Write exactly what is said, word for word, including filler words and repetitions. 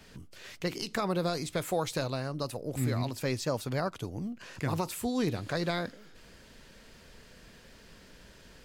Kijk, ik kan me er wel iets bij voorstellen, hè, omdat we ongeveer mm. alle twee hetzelfde werk doen. Ja. Maar wat voel je dan? Kan je daar...